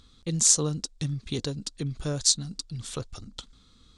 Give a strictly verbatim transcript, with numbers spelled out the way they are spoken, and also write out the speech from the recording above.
Insolent, impudent, impertinent, and flippant.